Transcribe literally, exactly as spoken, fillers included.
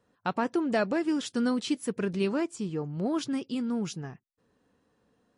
а потом добавил, что научиться продлевать ее можно и нужно.